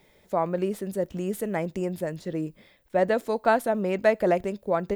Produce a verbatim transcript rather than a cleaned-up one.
formally since at least the nineteenth century. Weather forecasts are made by collecting quantitative